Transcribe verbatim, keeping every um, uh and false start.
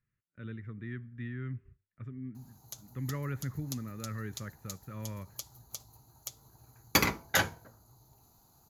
Eller liksom, det är ju, det är ju alltså, de bra recensionerna, där har det ju sagt att ja,